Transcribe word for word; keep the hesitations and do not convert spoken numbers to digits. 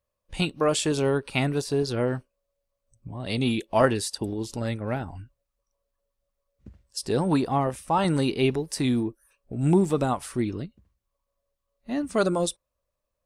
paintbrushes or canvases or, well, any artist tools laying around. Still, we are finally able to move about freely, and for the most